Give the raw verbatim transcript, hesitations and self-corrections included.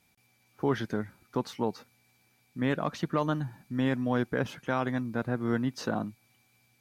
Voorzitter, tot slot: meer actieplannen, meer mooie persverklaringen, daar hebben we niets aan.